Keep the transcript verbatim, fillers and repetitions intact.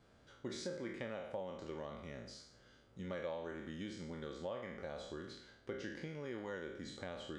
which simply cannot fall into the wrong hands. You might already be using Windows login passwords, but you're keenly aware that these passwords